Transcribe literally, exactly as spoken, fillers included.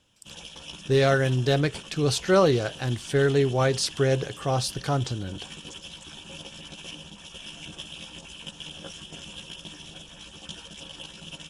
They are endemic to Australia and fairly widespread across the continent.